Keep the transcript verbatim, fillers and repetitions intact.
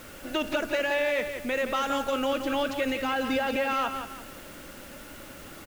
दुध करते रहे, मेरे बालों को नोच नोच के निकाल दिया गया।